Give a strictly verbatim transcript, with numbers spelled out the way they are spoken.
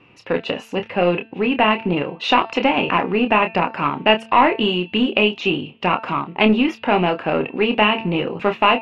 purchase with code REBAGNEW. Shop today at rebag dot com. That's R E B A G dot com and use promo code REBAGNEW for five